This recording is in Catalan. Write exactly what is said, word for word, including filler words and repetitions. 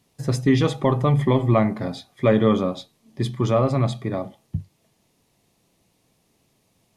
Aquestes tiges porten flors blanques, flairoses, disposades en espiral.